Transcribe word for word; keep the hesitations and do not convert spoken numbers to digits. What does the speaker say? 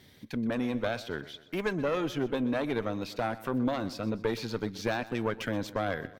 to many investors, even those who have been negative on the stock for months on the basis of exactly what transpired.